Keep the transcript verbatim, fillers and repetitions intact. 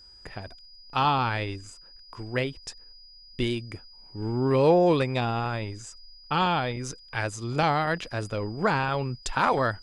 had eyes, great, big, rolling eyes, eyes as large as the round tower.